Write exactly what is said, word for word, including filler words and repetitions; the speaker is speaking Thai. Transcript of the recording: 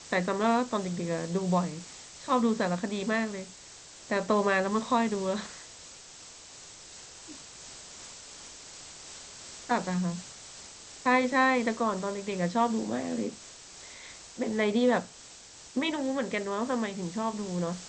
แต่จำได้ว่าตอนเด็กๆดูบ่อยชอบดูสารคดีมากเลยแต่โตมาแล้วไม่ค่อยดูแล้วตัดนะคะใช่ใช่แต่ก่อนตอนเด็กๆชอบดูมากเลยเป็นอะไรที่แบบไม่รู้เหมือนกันว่าทำไมถึงชอบดูเนาะ